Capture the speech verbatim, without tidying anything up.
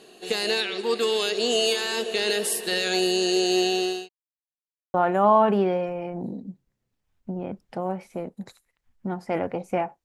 dolor y de, y de todo ese, no sé lo que sea.